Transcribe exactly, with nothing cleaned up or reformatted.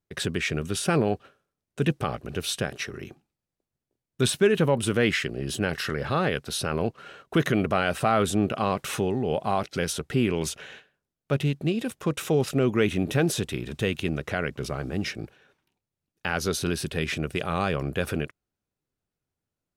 exhibition of the Salon, the department of statuary. The spirit of observation is naturally high at the Salon, quickened by a thousand artful or artless appeals, but it need have put forth no great intensity to take in the characters I mention. As a solicitation of the eye on definite